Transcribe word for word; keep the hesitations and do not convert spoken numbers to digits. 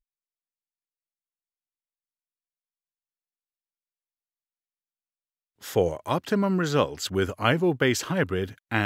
For optimum results with Ivobase Hybrid,